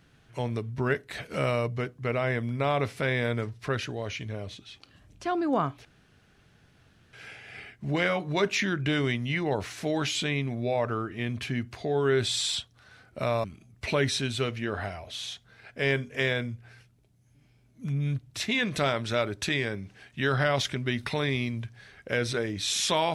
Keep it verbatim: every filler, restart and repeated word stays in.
on the brick, uh, but but I am not a fan of pressure washing houses. Tell me why. Well, what you're doing, you are forcing water into porous um, places of your house, and and ten times out of ten, your house can be cleaned as a soft